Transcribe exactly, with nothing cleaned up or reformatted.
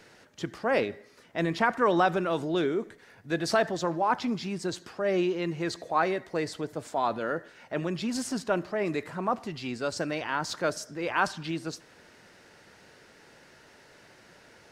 to pray. And in chapter eleven of Luke, the disciples are watching Jesus pray in his quiet place with the Father. And when Jesus is done praying, they come up to Jesus and they ask us, they ask Jesus,